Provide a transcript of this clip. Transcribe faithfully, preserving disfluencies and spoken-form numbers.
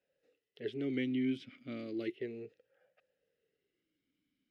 There's no menus uh, like in